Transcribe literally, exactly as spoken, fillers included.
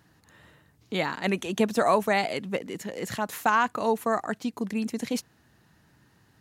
Ja, en ik, ik heb het erover. Hè. Het, het, het gaat vaak over artikel drieëntwintig. Is